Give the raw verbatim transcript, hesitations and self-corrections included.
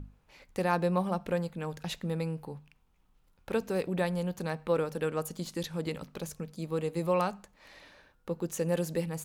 která by mohla proniknout až k miminku. Proto je údajně nutné porod do dvacet čtyři hodin od prasknutí vody vyvolat, pokud se nerozběhne